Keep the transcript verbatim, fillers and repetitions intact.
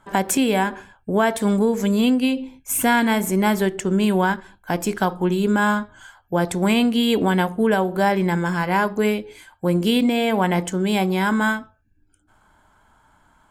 patia watu nguvu nyingi sana zinazotumiwa katika kulima. Watu wengi wanakula ugali na maharagwe, wengine wanatumia nyama.